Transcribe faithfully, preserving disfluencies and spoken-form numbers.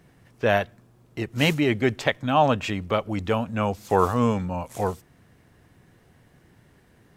that it may be a good technology, but we don't know for whom or, or